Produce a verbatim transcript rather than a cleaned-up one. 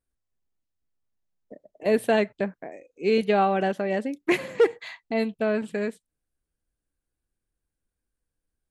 Exacto. Y yo ahora soy así. Entonces,